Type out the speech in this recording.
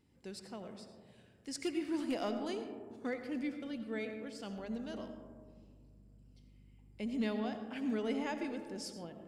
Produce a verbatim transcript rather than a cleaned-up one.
those colors. This could be really ugly, or it could be really great, or somewhere in the middle. And you know what? I'm really happy with this one.